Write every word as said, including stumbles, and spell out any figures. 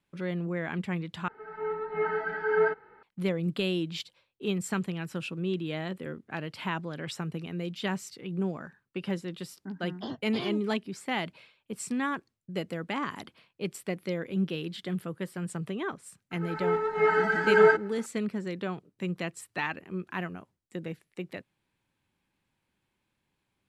children where I'm trying to talk. They're engaged in something on social media. They're at a tablet or something, and they just ignore because they're just mm-hmm. like, and, and like you said, it's not that they're bad. It's that they're engaged and focused on something else, and they don't they don't listen because they don't think that's that. I don't know. Do they think that?